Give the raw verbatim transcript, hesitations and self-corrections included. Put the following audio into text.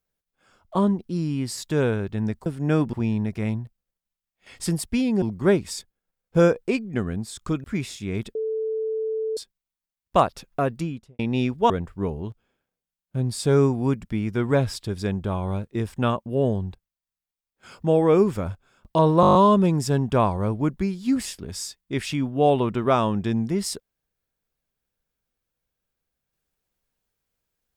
Unease stirred in the of noble queen again, since being a grace, her ignorance could appreciate, but a detainee warrant role, and so would be the rest of Zendara if not warned. Moreover, alarming Zendara would be useless if she wallowed around in this